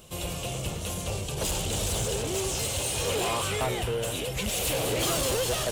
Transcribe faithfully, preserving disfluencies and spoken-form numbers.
makan tuh ya.